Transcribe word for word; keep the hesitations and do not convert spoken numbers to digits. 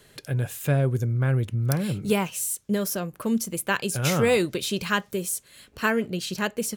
an affair with a married man. Yes. No, so I've come to this. That is ah. true. But she'd had this, apparently she'd had this